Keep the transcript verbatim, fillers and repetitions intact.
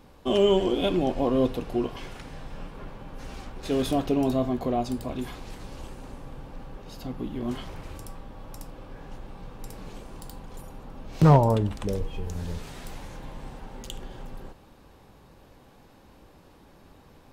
Oh, eh, mo ho rotto il culo. Se questo altro uno se la fa ancora simpatica. Sta coglione. No, il flash.